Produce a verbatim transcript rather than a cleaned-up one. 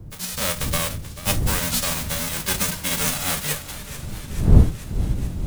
uh, about upgrading something and didn't even have yet.